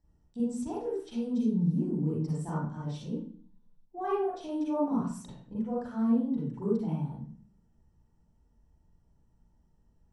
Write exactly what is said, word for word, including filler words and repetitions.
Instead of changing you into some other shape, why not change your master into a kind and good man?